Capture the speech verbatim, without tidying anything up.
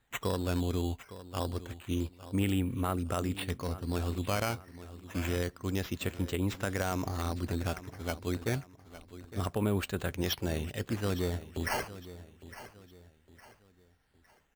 škole Lemuru alebo taký milý malý balíček od môjho zubára. Čiže kľudne si čeknite Instagram a budem rád, keď sa zapojíte. No a poďme už teda k dnešnej epizóde.